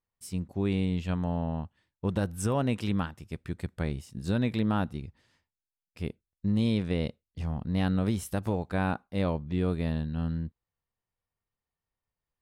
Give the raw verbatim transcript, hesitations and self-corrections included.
in cui, diciamo, o da zone climatiche più che paesi, zone climatiche che neve, diciamo, ne hanno vista poca, è ovvio che non